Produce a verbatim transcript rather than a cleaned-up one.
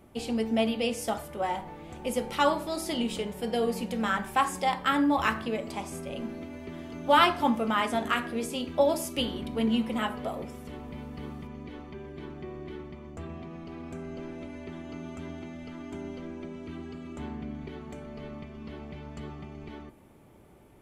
With Medibase software is a powerful solution for those who demand faster and more accurate testing. Why compromise on accuracy or speed when you can have both?